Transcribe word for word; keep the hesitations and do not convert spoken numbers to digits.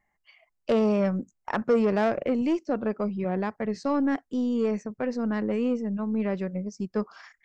eh, ah, pidió la, eh, listo, recogió a la persona y esa persona le dice, no, mira, yo necesito